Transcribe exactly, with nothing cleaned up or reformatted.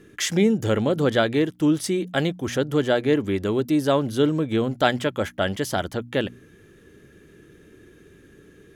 क्ष्मीन धर्मध्वजागेर तुलसी आनी कुशध्वजागेर वेदवती जावन जल्म घेवन तांच्या कश्टांचें सार्थक केलें.